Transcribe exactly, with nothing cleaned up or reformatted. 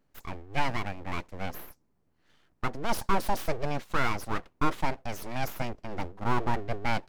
are gathering like this. But this also signifies what often is missing in the global debate